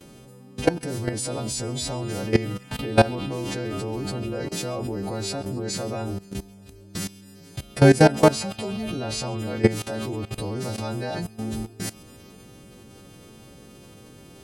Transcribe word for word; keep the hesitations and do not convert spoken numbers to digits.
Tranh thử về Sa Lăng sớm sau nửa đêm, để lại một bầu trời tối thuận lợi cho buổi quan sát mưa sa băng. Thời gian quan sát tốt nhất là sau nửa đêm tại khu vực tối và thoáng đãng.